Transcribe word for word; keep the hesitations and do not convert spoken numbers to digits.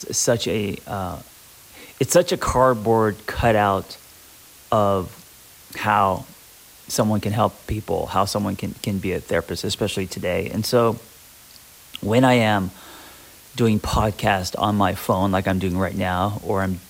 such a uh, it's such a cardboard cutout of how someone can help people, how someone can, can be a therapist, especially today. And so when I am doing podcast on my phone like I'm doing right now, or I'm